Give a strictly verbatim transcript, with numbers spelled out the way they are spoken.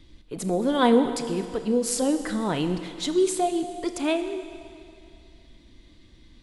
It's more than I ought to give, but you're so kind. Shall we say the ten?